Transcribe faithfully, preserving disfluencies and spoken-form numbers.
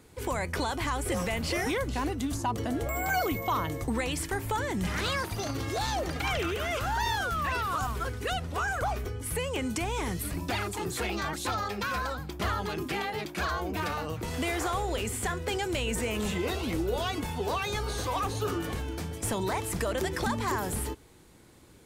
For a clubhouse adventure? We're gonna do something really fun. Race for fun. I'll see you. Hey, oh, good work. Sing and dance. Dance and sing our song, girl. Come and get it, Congo. There's always something amazing. Genuine flying saucers. So let's go to the clubhouse.